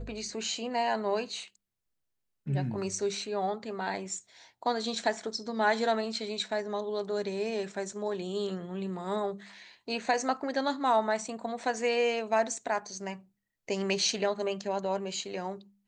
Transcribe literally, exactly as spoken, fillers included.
pedir sushi, né, à noite. Já comi Hum. sushi ontem, mas quando a gente faz frutos do mar, geralmente a gente faz uma lula dorê, faz um molhinho, um limão e faz uma comida normal, mas tem como fazer vários pratos, né? Tem mexilhão também, que eu adoro mexilhão.